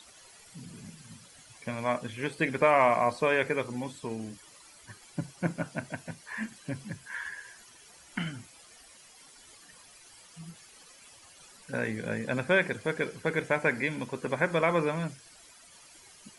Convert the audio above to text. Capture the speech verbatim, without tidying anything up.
كان الع- الجويستيك بتاع عصاية كده في النص و... ايوه ايوه، انا فاكر فاكر فاكر ساعتها الجيم كنت بحب العبها زمان.